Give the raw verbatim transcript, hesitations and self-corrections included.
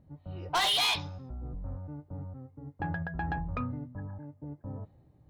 Oh yes!